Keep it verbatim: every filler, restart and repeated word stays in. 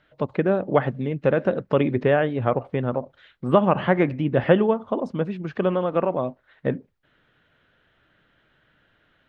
خطط كده واحد اتنين تلاتة، الطريق بتاعي هروح فين، هروح ظهر حاجة جديدة حلوة، خلاص ما فيش مشكلة ان انا اجربها.